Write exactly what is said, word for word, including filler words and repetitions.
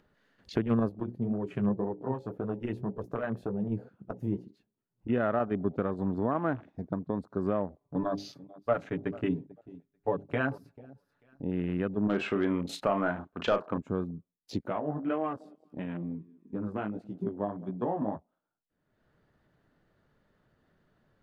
Сегодня у нас будет к нему очень много вопросов, и надеюсь, мы постараемся на них ответить. Я радий бути разом з вами. Як Антон сказав, у нас перший такий подкаст, і я думаю, що він стане початком чогось цікавого для вас. Я не знаю, наскільки вам відомо,